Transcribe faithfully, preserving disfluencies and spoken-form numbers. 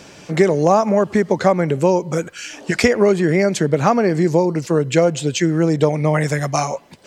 Get a lot more people coming to vote, but you can't raise your hands here, but how many of you voted for a judge that you really don't know anything about?